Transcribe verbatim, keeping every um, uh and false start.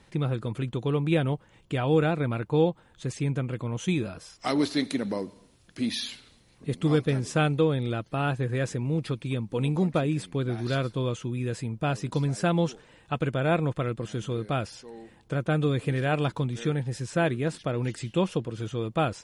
víctimas del conflicto colombiano que ahora, remarcó, se sienten reconocidas. Estuve pensando en la paz desde hace mucho tiempo. Ningún país puede durar toda su vida sin paz y comenzamos a prepararnos para el proceso de paz, tratando de generar las condiciones necesarias para un exitoso proceso de paz.